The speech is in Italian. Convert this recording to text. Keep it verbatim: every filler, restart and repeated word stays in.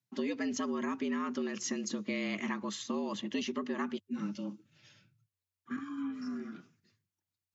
Io pensavo rapinato nel senso che era costoso, e tu dici proprio rapinato. Ah.